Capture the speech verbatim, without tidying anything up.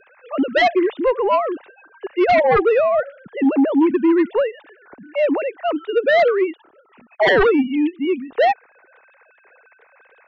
On the back of your smoke alarms, see how old they are and when they'll need to be replaced. And when it comes to the batteries, always use the exact